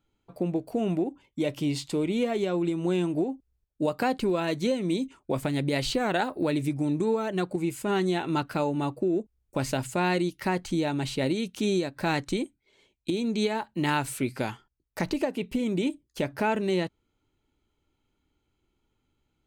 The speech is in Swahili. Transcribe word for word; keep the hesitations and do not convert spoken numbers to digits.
kumbukumbu ya kihistoria ya ulimwengu. Wakati wa Ajemi, wafanyabiashara walivigundua na kuvifanya makao makuu kwa safari kati ya Mashariki ya Kati, India na Afrika. Katika kipindi cha karne ya